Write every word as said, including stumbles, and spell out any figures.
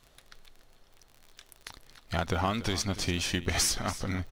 Ja, der Hunter ist natürlich viel besser, aber